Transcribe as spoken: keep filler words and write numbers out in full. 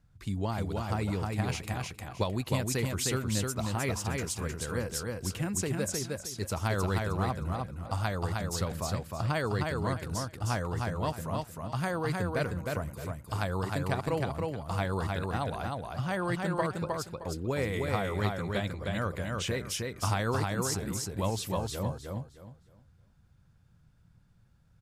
P Y with a high-yield cash, cash account. While we can't, While we say, can't for say for certain it's the highest interest rate there is, we can say this. It's a higher rate than Robinhood, a higher rate than SoFi, a higher rate than Marcus, a higher rate than Wealthfront, a higher rate than Betterment, Frankly, a higher rate than Capital One, a higher rate than Ally, a higher rate than Barclays, a way higher rate than Bank of America and Chase, a higher rate than Citi, Wells Fargo.